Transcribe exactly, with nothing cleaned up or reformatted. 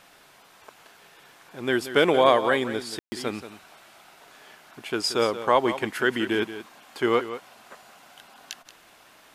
And there's been a lot of rain this season, which has uh, probably contributed to it.